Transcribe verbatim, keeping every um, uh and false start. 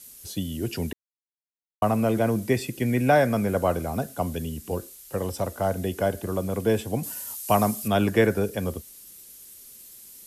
CEO ചൂണ്ടി. പണം നൽകാൻ ഉദ്ദേശിക്കുന്നില്ല എന്ന നിലപാടിലാണ് കമ്പനി ഇപ്പോൾ. ഫെഡറൽ സർക്കാരിൻ്റെ ഇക്കാര്യത്തിലുള്ള നിർദ്ദേശവും പണം നൽകരുത് എന്നത്